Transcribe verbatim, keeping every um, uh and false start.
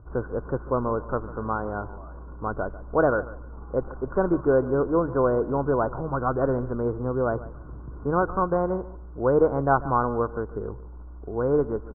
because slow-mo is perfect for my uh, montage. Whatever. It's it's going to be good. You'll, you'll enjoy it. You won't be like, oh my god, the editing's amazing. You'll be like, you know what, Chrome Bandit? Way to end off Modern Warfare two. Way to just